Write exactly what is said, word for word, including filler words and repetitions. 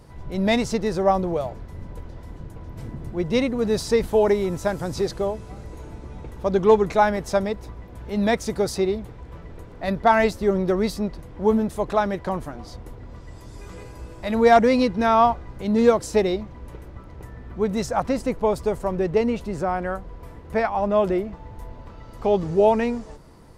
in many cities around the world. We did it with the Safe forty in San Francisco, for the Global Climate Summit in Mexico City, and Paris during the recent Women for Climate conference. And we are doing it now in New York City with this artistic poster from the Danish designer Per Arnoldi called Warning,